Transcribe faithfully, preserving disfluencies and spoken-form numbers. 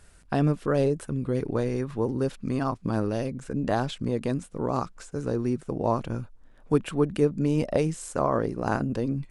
I am afraid some great wave will lift me off my legs and dash me against the rocks as I leave the water, which would give me a sorry landing.